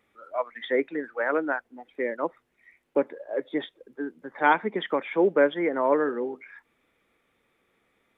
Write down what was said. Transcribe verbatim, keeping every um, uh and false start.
obviously cycling as well in that, and that's fair enough. But it's just the, the traffic has got so busy in all our roads.